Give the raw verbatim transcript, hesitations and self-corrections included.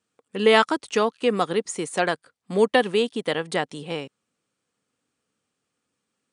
لیاقت چوک کے مغرب سے سڑک موٹر وے کی طرف جاتی ہے۔